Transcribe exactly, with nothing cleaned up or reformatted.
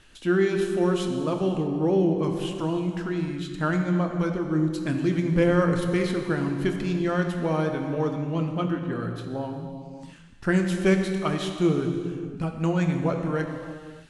Styria's force leveled a row of strong trees, tearing them up by the roots and leaving bare a space of ground fifteen yards wide and more than one hundred yards long. Transfixed I stood, not knowing in what direction.